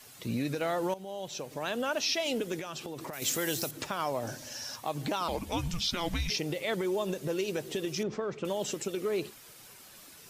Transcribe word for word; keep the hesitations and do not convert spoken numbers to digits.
To you that are at Rome also, for I am not ashamed of the gospel of Christ, for it is the power of God unto salvation to every one that believeth, to the Jew first, and also to the Greek.